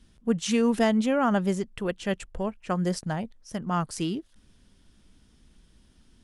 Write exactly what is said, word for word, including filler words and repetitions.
Would you venture on a visit to a church porch on this night, Saint Mark's Eve?"